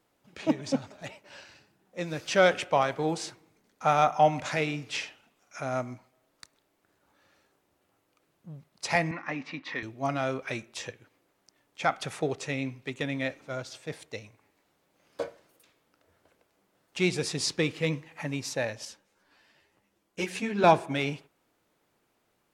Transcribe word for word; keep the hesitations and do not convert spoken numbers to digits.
pews, aren't they? In the church Bibles, uh, on page um, ten eighty-two, ten eighty-two, chapter fourteen, beginning at verse fifteen. Jesus is speaking and he says, "If you love me,